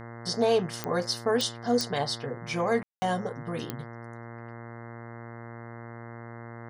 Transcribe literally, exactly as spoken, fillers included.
was named for its first postmaster, George M. Breed.